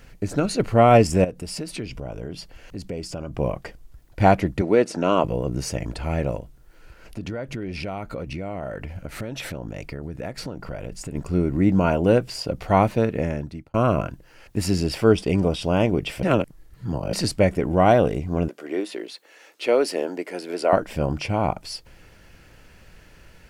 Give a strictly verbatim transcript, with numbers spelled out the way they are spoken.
It's no surprise that The Sisters Brothers is based on a book, Patrick DeWitt's novel of the same title. The director is Jacques Audiard, a French filmmaker with excellent credits that include Read My Lips, A Prophet, and Dupin. This is his first English-language film. Well, I suspect that Riley, one of the producers, chose him because of his art film chops.